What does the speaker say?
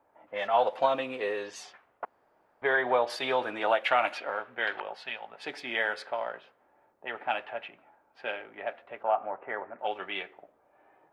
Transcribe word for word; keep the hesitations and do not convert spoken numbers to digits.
And all the plumbing is very well sealed, and the electronics are very well sealed. The sixty A R S cars, they were kind of touchy, so you have to take a lot more care with an older vehicle.